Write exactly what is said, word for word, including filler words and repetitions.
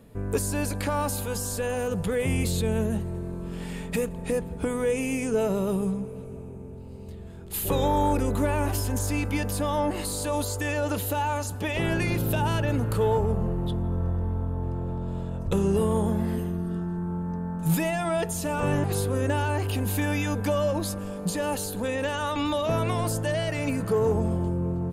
This is a cause for celebration. Hip hip hooray love. Photographs in sepia tone, so still the fire's barely fighting the cold. Alone, there are times when I can feel your ghost, just when I'm almost letting you go.